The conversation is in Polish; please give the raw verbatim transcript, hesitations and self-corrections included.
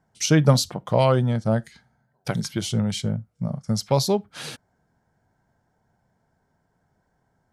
przyjdą spokojnie, tak? Tak. Nie spieszymy się no, w ten sposób.